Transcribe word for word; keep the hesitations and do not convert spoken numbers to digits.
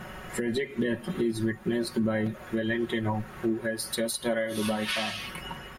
Tragic death is witnessed by Valentino, who has just arrived by car.